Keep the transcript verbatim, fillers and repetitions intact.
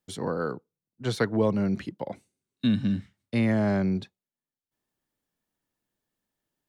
or just like well-known people. Mm-hmm. And